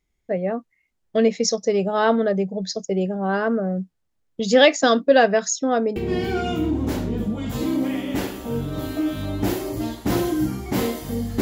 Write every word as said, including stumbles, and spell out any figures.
d'ailleurs. On est fait sur Telegram, on a des groupes sur Telegram. euh. Je dirais que c'est un peu la version améliorée.